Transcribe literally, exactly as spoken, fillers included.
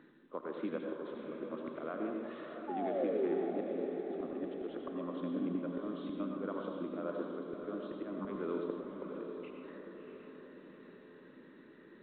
corresiva sobre esa situación hospitalaria. Teño que decir que eh, os concellos que se poñemos en limitación, se non tuviéramos aplicadas estas restriccións, serían máis de dous